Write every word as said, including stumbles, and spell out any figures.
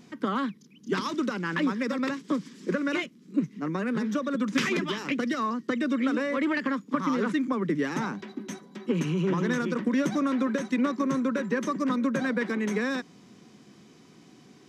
ಯಾವ ದುಡ್ಡ ನನ್ನ ಮಗನ ಇದಳ ಮೇಲೆ ಇದಳ ಮೇಲೆ ನನ್ನ ಮಗನ ನನ್ನ ಜೋಬಲ್ಲಿ ದುಡ್ಡು ತೆಗ್ಯೋ ತೆಗ್ಯೋ ದುಡ್ಡಲ್ಲ ಹೊಡಿಬೇಡ ಕಣ ಕೊಡ್ತೀನಿ ಸಿಂಕ್ ಮಾಡ್ಬಿಟ್ಟಿದ್ಯಾ ಮಗನೇ ಹತ್ರ ಕುಡಿಯೋಕ್ಕೂ ನನ್ನ ದುಡ್ಡೆ ತಿನ್ನೋಕ್ಕೂ ನನ್ನ ದುಡ್ಡೆ ದೇಪಕ್ಕೂ ನನ್ನ ದುಡ್ಡೇನೆ ಬೇಕಾ ನಿನ್ಗೆ